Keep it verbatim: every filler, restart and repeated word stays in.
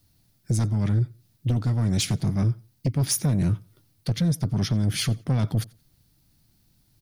Zabory, druga wojna światowa i powstania to często poruszane wśród Polaków